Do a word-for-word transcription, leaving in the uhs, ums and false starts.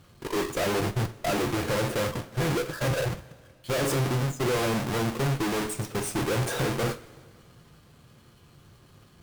Jetzt alle, alle gehört haben. Ich weiß nicht, wie es sogar meinem Kumpel letztens passiert hat.